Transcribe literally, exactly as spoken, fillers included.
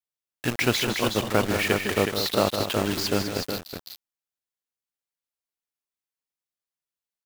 Interest in the Premiership club started to resurface.